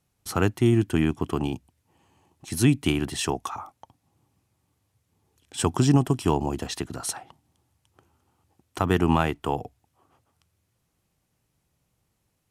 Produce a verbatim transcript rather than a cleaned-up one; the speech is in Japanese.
されているということに気づいているでしょうか。食事の時を思い出してください。食べる前と